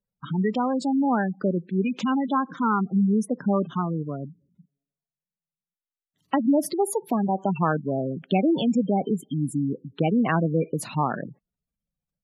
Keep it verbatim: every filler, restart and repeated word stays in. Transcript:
one hundred dollars or more, go to beauty counter dot com and use the code Hollywood. As most of us have found out the hard way, getting into debt is easy, getting out of it is hard.